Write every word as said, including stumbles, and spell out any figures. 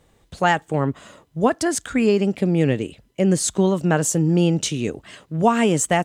platform. What does creating community in the School of Medicine mean to you? Why is that